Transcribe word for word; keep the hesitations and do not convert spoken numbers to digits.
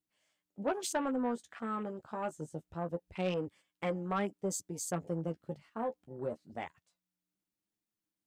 What are some of the most common causes of pelvic pain, and might this be something that could help with that?